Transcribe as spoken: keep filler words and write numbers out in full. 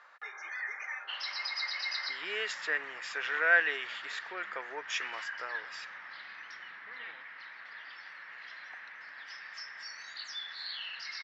Есть они, сожрали их, и сколько в общем осталось?